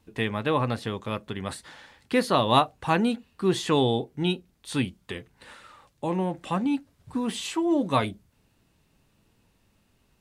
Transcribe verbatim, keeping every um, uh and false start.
テーマでお話を伺っております。今朝はパニック症について。あのパニック障害っ